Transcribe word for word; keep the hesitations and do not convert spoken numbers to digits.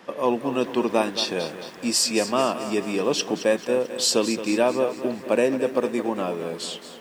alguna tordanxa, i si a mà hi havia l'escopeta, se li tirava un parell de perdigonades.